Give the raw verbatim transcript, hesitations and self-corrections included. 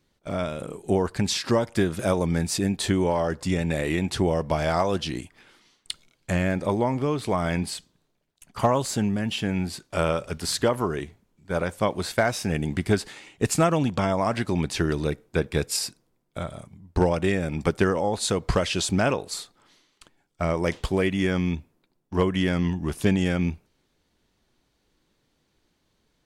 uh, or constructive elements into our D N A, into our biology. And along those lines, Carlson mentions uh, a discovery that I thought was fascinating, because it's not only biological material that, that gets uh, brought in, but there are also precious metals uh, like palladium, rhodium, ruthenium.